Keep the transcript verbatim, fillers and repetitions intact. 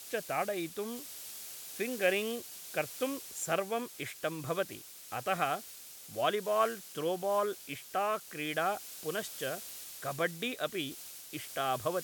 च ताडयितुं फिङ्गरिङ्ग् कर्तुं सर्वम् इष्टं भवति अतः वालिबाल् त्रोबाल् इष्टा क्रीडा पुनश्च कबड्डि अपि इष्टा भवति